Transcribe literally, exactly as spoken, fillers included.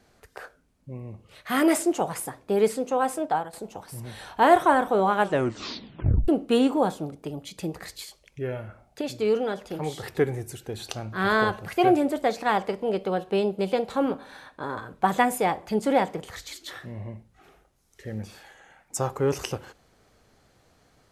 Хаанаас нь ч угаасан. Дээрээс нь ч угаасан, доороос нь ч угаасан. Ойрхон ойрхон угаагаад тийм бэйгүү болно гэдэг юм чи тэнд гарч ирнэ. Тийм шүү дээ. Ер нь бол тийм. Хамаг бактерийн тэнцвэртэй ажиллагаа. Аа, бактерийн тэнцвэртэй ажиллагаа алдагдана гэдэг бол биед нэлээд том баланс тэнцвэрийн алдагдал гарч ирж байгаа. Тийм ээ. За, окей, ойлголоо.